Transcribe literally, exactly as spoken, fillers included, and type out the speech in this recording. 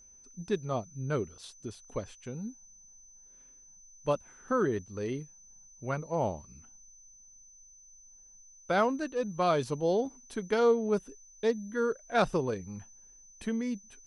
did not notice this question, but hurriedly went on. Found it advisable to go with Edgar Atheling to meet